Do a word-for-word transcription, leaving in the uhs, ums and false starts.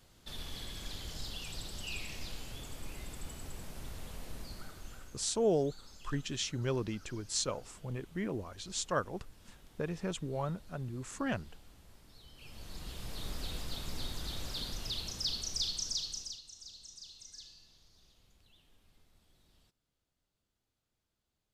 The soul preaches humility to itself when it realizes, startled, that it has won a new friend.